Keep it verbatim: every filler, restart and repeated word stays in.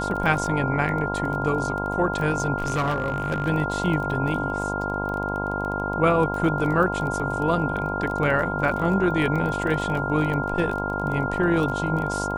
surpassing in magnitude those of Cortez and Pizarro, had been achieved in the East. Well could the merchants of London declare that under the administration of William Pitt, the imperial genius